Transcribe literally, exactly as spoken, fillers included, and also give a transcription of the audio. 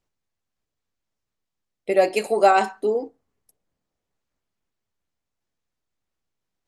¿Pero a qué jugabas tú?